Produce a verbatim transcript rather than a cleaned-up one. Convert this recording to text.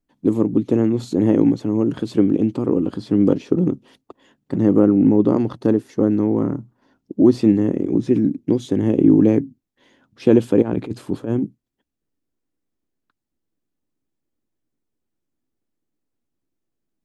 ليفربول طلع نص نهائي ومثلا هو اللي خسر من الانتر ولا خسر من برشلونة، كان هيبقى الموضوع مختلف شوية، ان هو وصل نهائي، وصل نص نهائي ولعب وشال الفريق على كتفه، فاهم.